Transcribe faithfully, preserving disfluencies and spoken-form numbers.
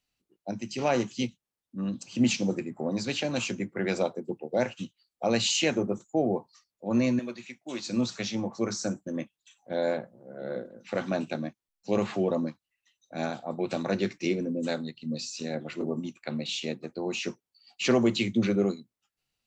антитіла, які хімічно модифіковані, звичайно, щоб їх прив'язати до поверхні, але ще додатково вони не модифікуються, ну, скажімо, флуоресцентними е, е, фрагментами, флорофорами е, або там радіоактивними, навіть якимось, можливо, мітками ще для того, щоб, що робить їх дуже дорогі.